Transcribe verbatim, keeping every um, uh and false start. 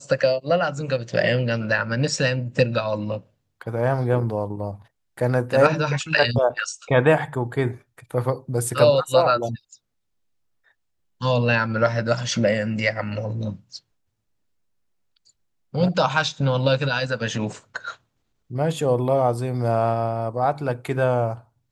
قصدك والله العظيم كانت بتبقى ايام جامده يا عم، نفسي الايام دي ترجع والله. كانت ايام جامده والله. كانت الواحد ايام وحش الايام دي جامده يا اسطى. كضحك وكده كانت- بس اه كانت والله دراسه والله. العظيم. اه والله يا عم الواحد وحش الايام دي يا عم والله. وانت وحشتني والله كده، عايز ابقى اشوفك. ماشي والله العظيم، ابعت لك كده